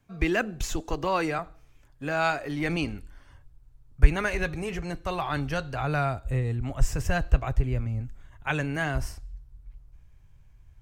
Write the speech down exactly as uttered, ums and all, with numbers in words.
بلبسوا قضايا لليمين. بينما إذا بنيجي بنطلع عن جد على المؤسسات تبعت اليمين، على الناس